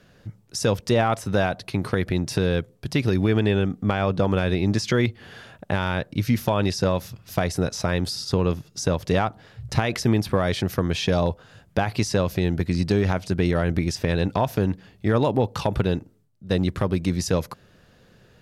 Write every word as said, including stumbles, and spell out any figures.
self-doubt that can creep into particularly women in a male-dominated industry. Uh, if you find yourself facing that same sort of self-doubt, take some inspiration from Michelle, back yourself in, because you do have to be your own biggest fan. And often you're a lot more competent than you probably give yourself.